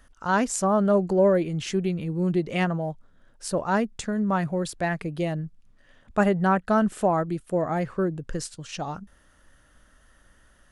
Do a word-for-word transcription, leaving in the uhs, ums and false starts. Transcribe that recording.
I saw no glory in shooting a wounded animal, so I turned my horse back again, but had not gone far before I heard the pistol shot.